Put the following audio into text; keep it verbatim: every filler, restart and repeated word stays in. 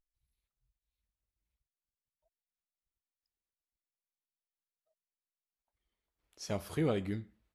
C'est un fruit ou un légume?